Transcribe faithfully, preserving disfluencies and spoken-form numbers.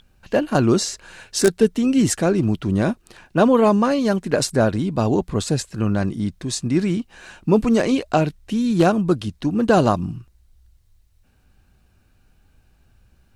dan halus serta tinggi sekali mutunya, namun ramai yang tidak sedari bahawa proses tenunan itu sendiri mempunyai arti yang begitu mendalam.